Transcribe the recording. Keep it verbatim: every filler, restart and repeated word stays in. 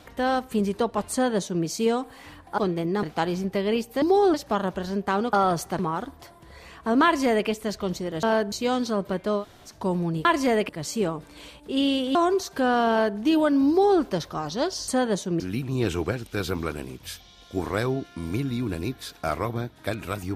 fins i tot pot ser de submissió a condemnar territoris integristes, molt es pot representar un estat mort. Al marge d'aquestes consideracions, el petó es comunica. Al marge d'educació. I doncs que diuen moltes coses, s'ha de submissió. Línies obertes amb la nits. Correu mil i una nits arroba catradio.